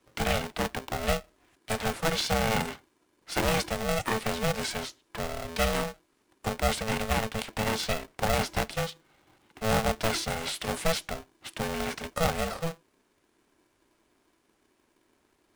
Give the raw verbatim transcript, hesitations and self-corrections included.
πλέον το πουλί κυκλοφόρησε σε μια στιγμή αμφισβήτησης του τίλιου, όπως την άλλη μέρα του έχει περάσει πολλές τέτοιες, λόγω της στροφής του στον ηλεκτρικό ήχο